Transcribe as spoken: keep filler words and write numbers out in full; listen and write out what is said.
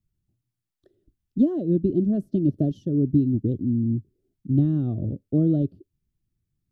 Yeah, it would be interesting if that show were being written now, or like